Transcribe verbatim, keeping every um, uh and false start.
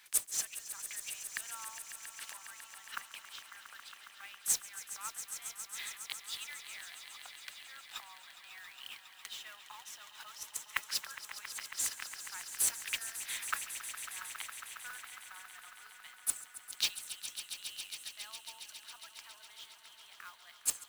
such as Doctor Jane Goodall, former U N High Commissioner for Human Rights Mary Robinson, and Peter Yarrow of Peter, Paul, and Mary. The show also hosts expert voices from the private sector, academia, and labor and environmental movements. Chief G T G is available to public television media outlets.